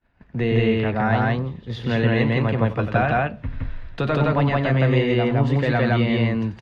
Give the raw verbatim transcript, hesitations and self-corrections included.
de cada any, és un element que mai pot faltar. Tot acompanyat també de la música i l'ambient